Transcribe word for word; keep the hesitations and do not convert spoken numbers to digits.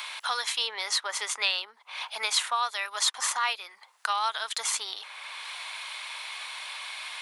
Polyphemus was his name, and his father was Poseidon, god of the sea.